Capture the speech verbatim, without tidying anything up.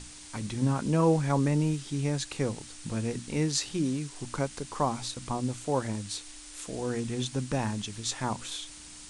I do not know how many he has killed, but it is he who cut the cross upon the foreheads, for it is the badge of his house.